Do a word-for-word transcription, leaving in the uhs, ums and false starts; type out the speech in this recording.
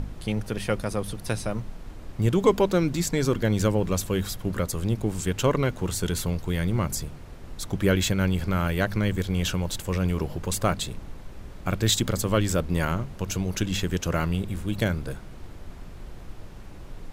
Kin, który się okazał sukcesem. Niedługo potem Disney zorganizował dla swoich współpracowników wieczorne kursy rysunku i animacji. Skupiali się na nich na jak najwierniejszym odtworzeniu ruchu postaci. Artyści pracowali za dnia, po czym uczyli się wieczorami i w weekendy.